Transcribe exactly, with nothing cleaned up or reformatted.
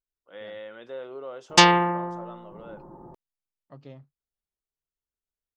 Eh, mete de duro eso y vamos hablando, brother. Ok.